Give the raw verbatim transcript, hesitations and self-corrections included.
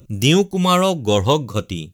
দিওঁ কুমাৰক গঢ়ক ঘটী